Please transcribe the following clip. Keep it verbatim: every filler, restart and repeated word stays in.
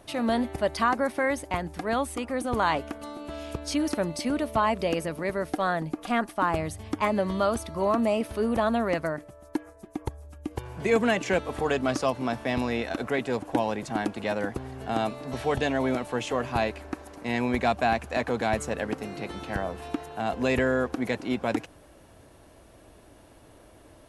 fishermen, photographers, and thrill seekers alike. Choose from two to five days of river fun, campfires, and the most gourmet food on the river. The overnight trip afforded myself and my family a great deal of quality time together. Um, before dinner, we went for a short hike, and when we got back, the Echo Guide said everything taken care of. Uh, later, we got to eat by the